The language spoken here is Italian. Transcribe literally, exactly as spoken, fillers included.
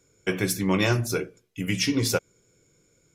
Le testimonianze, i vicini